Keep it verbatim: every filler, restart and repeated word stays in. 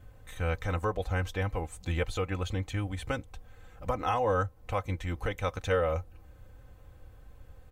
uh, kind of verbal timestamp of the episode you're listening to. We spent about an hour talking to Craig Calcaterra